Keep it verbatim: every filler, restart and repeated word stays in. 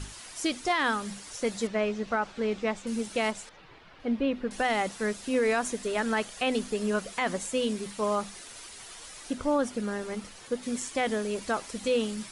"Sit down," said Gervais abruptly, addressing his guest, "and be prepared for a curiosity unlike anything you have ever seen before." He paused a moment, looking steadily at Doctor Dean,